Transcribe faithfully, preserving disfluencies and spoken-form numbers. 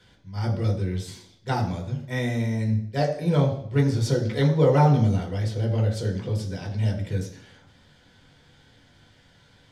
my brother's godmother, and that, you know, brings a certain, and we were around them a lot, right? So that brought a certain closeness that I didn't have because